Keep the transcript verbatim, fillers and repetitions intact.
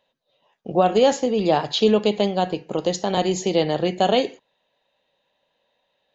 Guardia Zibila atxiloketengatik protestan ari ziren herritarrei ateak ixten zaizkie.